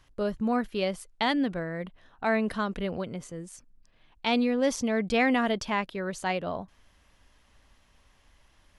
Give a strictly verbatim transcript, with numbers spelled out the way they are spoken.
Both Morpheus and the bird are incompetent witnesses, and your listener dare not attack your recital.